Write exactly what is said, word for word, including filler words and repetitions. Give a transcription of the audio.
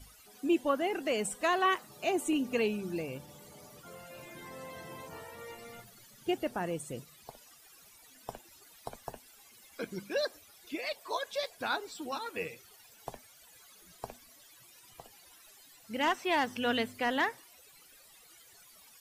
Mi poder de escala es increíble. ¿Qué te parece? ¡Qué coche tan suave! Gracias, Lola Escala.